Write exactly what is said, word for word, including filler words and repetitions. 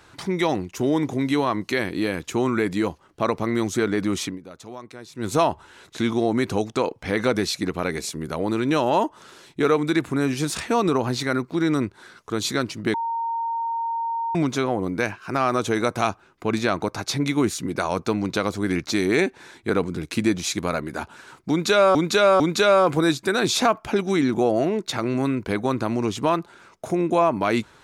풍경, 좋은 공기와 함께 예, 좋은 라디오 바로 박명수의 라디오씨입니다. 저와 함께 하시면서 즐거움이 더욱더 배가 되시기를 바라겠습니다. 오늘은요, 여러분들이 보내주신 사연으로 한 시간을 꾸리는 그런 시간 준비해 문자가 오는데 하나하나 저희가 다 버리지 않고 다 챙기고 있습니다. 어떤 문자가 소개될지 여러분들 기대해 주시기 바랍니다. 문자 문자 문자 보내실 때는 샵 팔구일공, 장문 백 원, 단문 오십 원, 콩과 마이